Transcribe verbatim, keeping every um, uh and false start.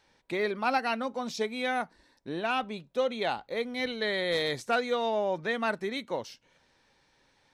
que el Málaga no conseguía la victoria en el eh, estadio de Martiricos.